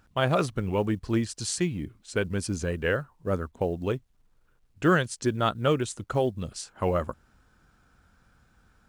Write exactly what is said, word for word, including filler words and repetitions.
"My husband will be pleased to see you," said Missus Adair, rather coldly. Durrance did not notice the coldness, however.